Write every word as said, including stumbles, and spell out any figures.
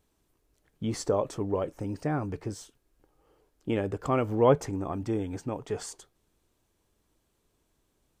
you start to write things down, because, you know, the kind of writing that I'm doing is not just